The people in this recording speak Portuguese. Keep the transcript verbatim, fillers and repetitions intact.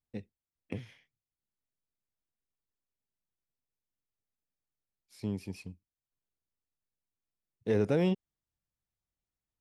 Sim, sim, sim. Exatamente.